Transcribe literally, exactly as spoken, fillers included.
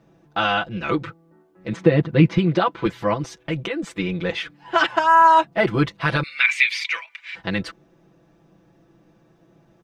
Uh, nope. Instead, they teamed up with France against the English. Ha ha! Edward had a massive strop, and in